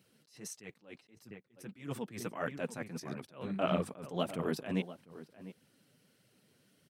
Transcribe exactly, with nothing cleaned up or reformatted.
artistic, like it's a, it's a beautiful piece of art, that second season of, tele- of, of The Leftovers. And the,